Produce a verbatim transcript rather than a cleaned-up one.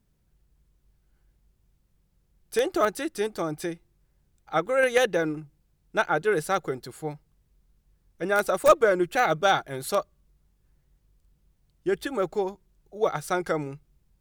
Tintɔnte tintɔnte, agoro reyɛ dɛ no na ade resa akwantufo. Anyansafoɔ baanu twa aba a ɛnsɔ. Yetu mako wɔ asanka mu.